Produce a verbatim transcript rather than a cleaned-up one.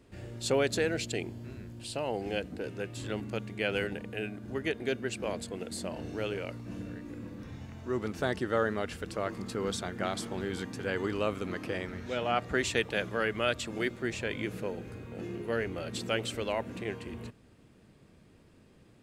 So it's an interesting song that, that, that you don't put together, and, and we're getting good response on that song, really are. Very good. Ruben, thank you very much for talking to us on Gospel Music today. We love the McCameys. Well, I appreciate that very much, and we appreciate you folk very much. Thanks for the opportunity.